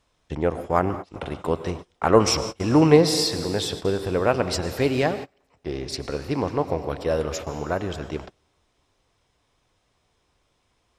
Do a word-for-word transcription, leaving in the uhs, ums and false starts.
Señor Juan Ricote Alonso. El lunes, el lunes se puede celebrar la misa de feria, que siempre decimos, ¿no?, con cualquiera de los formularios del tiempo.